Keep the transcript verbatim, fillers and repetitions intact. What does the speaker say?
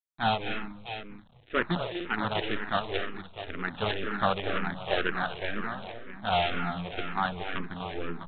Um, so I think I'm not actually cardio. My journey of cardio when I started at Vanguard. Um, at the time the company was